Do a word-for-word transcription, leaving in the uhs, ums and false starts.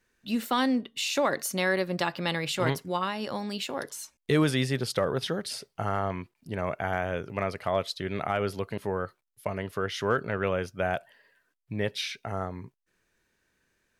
You fund shorts, narrative and documentary shorts. Mm-hmm. Why only shorts? It was easy to start with shorts. Um, you know, as when I was a college student, I was looking for funding for a short, and I realized that niche um,